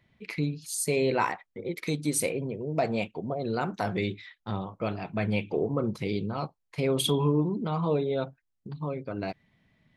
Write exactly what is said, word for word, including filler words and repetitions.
ít khi share lại, ít khi chia sẻ những bài nhạc của mình lắm, tại vì ờ, gọi là bài nhạc của mình thì nó theo xu hướng, nó hơi ờ, nó hơi gọi là